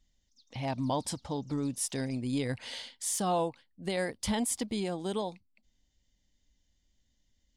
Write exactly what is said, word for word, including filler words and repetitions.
have multiple broods during the year. So there tends to be a little